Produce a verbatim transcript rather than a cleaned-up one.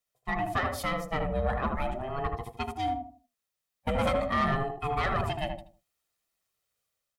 thirty-five shows that we were outraged, we went up to fifty. And then, um, and now I think I